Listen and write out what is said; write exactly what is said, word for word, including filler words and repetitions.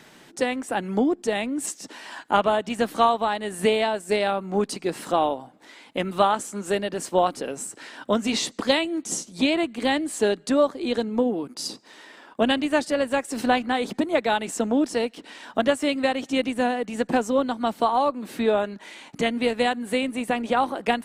denkst, an Mut denkst, aber diese Frau war eine sehr, sehr mutige Frau, im wahrsten Sinne des Wortes. Und sie sprengt jede Grenze durch ihren Mut. Und an dieser Stelle sagst du vielleicht, na, ich bin ja gar nicht so mutig. Und deswegen werde ich dir diese, diese Person nochmal vor Augen führen. Denn wir werden sehen, sie ist eigentlich auch ganz